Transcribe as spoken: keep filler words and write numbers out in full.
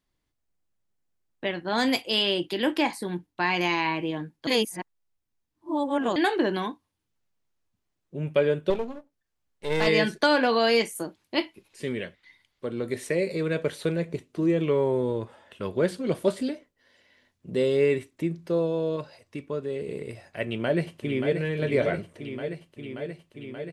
Perdón, eh, ¿qué es lo que hace un paleontólogo? ¿El nombre no? ¿Un paleontólogo? Es... Paleontólogo, eso. Sí, mira, por lo que sé, es una persona que estudia los, los huesos, los fósiles de distintos tipos de animales que vivieron en la Tierra. Animales, animales, animales, animales.